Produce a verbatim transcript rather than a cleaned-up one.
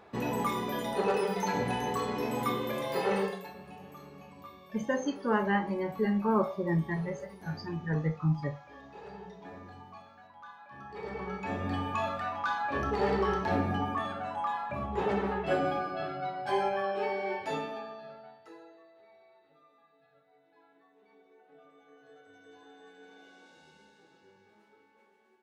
Está situada en el flanco occidental del sector central del concepto.